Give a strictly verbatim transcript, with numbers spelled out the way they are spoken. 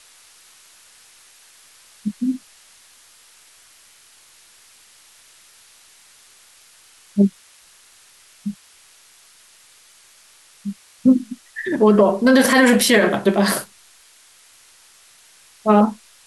我懂，那就他就是 P 人嘛，对吧？啊。